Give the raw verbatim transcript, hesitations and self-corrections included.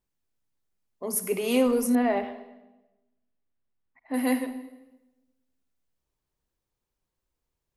Os grilos, né?